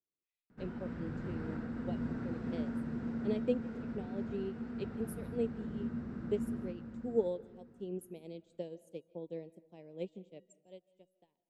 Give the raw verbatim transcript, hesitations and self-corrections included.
important to what fulfillment is. And I think that technology, it can certainly be this great tool to help teams manage those stakeholder and supplier relationships, but it's just that.